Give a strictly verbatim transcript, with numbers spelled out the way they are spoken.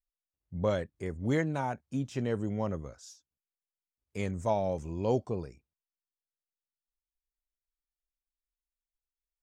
But if we're not, each and every one of us, involved locally,